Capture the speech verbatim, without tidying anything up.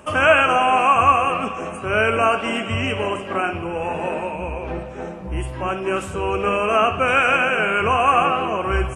Stella di vivo splendor, di Spagna sono la bella